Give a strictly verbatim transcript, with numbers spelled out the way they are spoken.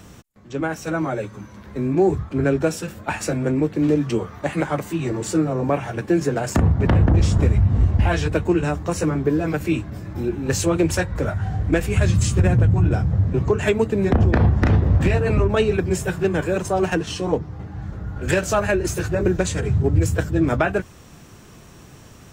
جماعة السلام عليكم. نموت من القصف أحسن من نموت من الجوع. إحنا حرفيا وصلنا لمرحلة تنزل على السوق بدك تشتري حاجة تاكلها قسما بالله ما في، الأسواق مسكرة، ما في حاجة تشتريها تاكلها، الكل حيموت من الجوع. غير إنه المي اللي بنستخدمها غير صالحة للشرب، غير صالحة للاستخدام البشري وبنستخدمها بعد